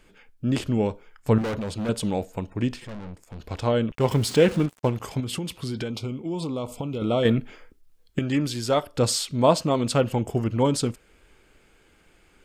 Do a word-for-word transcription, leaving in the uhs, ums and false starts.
nicht nur von Leuten aus dem Netz, sondern auch von Politikern und von Parteien. Doch im Statement von Kommissionspräsidentin Ursula von der Leyen, in dem sie sagt, dass Maßnahmen in Zeiten von Covid neunzehn